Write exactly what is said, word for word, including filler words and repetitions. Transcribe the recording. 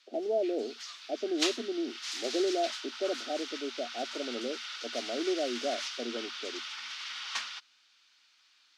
ఖల్వాలో అతని ఓటమిని మొఘలుల ఉత్తర భారతదేశ ఆక్రమణలో ఒక మైలురాయిగా పరిగణించారు.